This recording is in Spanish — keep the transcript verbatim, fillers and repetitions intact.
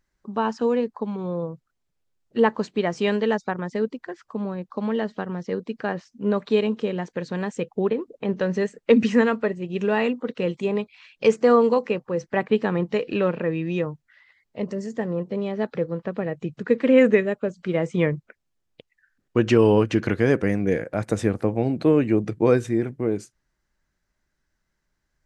va sobre como la conspiración de las farmacéuticas, como de cómo las farmacéuticas no quieren que las personas se curen, entonces empiezan a perseguirlo a él porque él tiene este hongo que pues prácticamente lo revivió. Entonces también tenía esa pregunta para ti. ¿Tú qué crees de esa conspiración? Pues yo, yo creo que depende. Hasta cierto punto yo te puedo decir, pues,